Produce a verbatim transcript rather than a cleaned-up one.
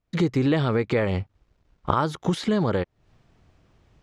घेतिल्लें हावें केळें, आज कुसलें मरे.